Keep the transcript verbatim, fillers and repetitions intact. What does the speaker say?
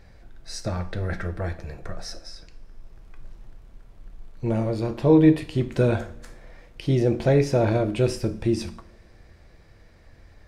start the retro brightening process. Now, as I told you, to keep the keys in place, I have just a piece of